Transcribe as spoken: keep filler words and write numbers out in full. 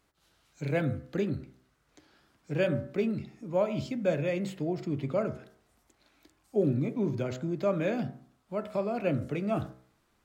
Rempling. Rempling var ikke bare en stor stutekalv. Unge uvdalsguta med ble kalla remplinga.